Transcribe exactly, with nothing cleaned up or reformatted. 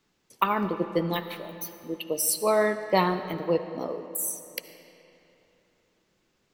Armed with the Necrot, which was sword, gun and whip modes.